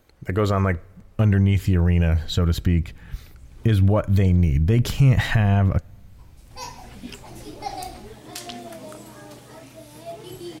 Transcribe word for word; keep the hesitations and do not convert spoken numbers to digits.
that goes on like underneath the arena, so to speak, is what they need. They can't have a